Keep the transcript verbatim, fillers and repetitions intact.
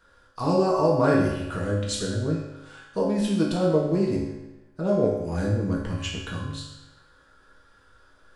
Allah Almighty, he cried despairingly, help me through the time I'm waiting, and I won't whine when my punishment comes.